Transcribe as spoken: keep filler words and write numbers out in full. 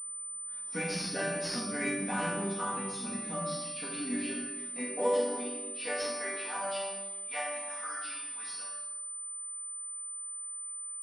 Francis left some very valuable topics when it comes to church leadership, and ultimately shared some very challenging yet encouraging wisdom.